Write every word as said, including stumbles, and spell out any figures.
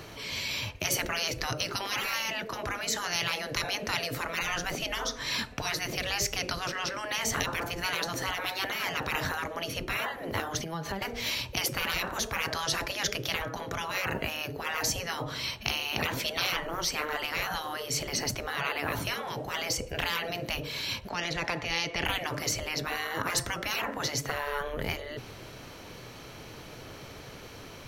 ese proyecto. Y como era el compromiso del ayuntamiento al informar a los vecinos, pues decirles que todos los lunes a partir de las doce de la mañana el aparejador municipal, Agustín González, estará pues para todos aquellos que quieran comprobar eh, cuál ha sido eh, al final, ¿no? Si han alegado y se les ha estimado la alegación o cuál es realmente cuál es la cantidad de terreno que se les va a expropiar, pues están el